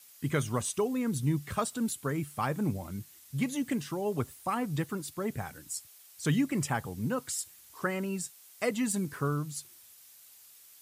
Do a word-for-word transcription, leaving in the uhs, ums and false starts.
Because Rust-Oleum's new Custom Spray five in one gives you control with five different spray patterns, so you can tackle nooks, crannies, edges, and curves